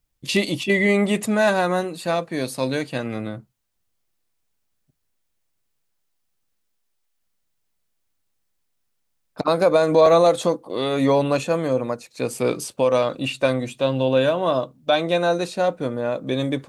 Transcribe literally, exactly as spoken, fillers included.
İki, iki gün gitme hemen şey yapıyor, salıyor kendini. Kanka ben bu aralar çok e, yoğunlaşamıyorum açıkçası spora işten güçten dolayı ama ben genelde şey yapıyorum ya. Benim bir